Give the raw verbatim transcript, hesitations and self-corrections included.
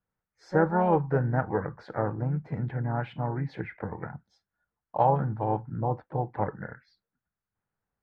Several of the networks are linked to international research programs; all involve multiple partners.